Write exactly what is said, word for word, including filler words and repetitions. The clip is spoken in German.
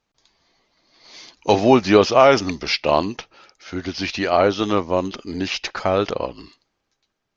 Obwohl sie aus Eisen bestand, fühlte sich die eiserne Wand nicht kalt an.